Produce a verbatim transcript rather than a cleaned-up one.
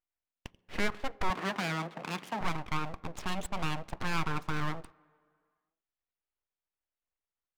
She exit board her bearing from the exit wind gun and change the name to Paradise Island.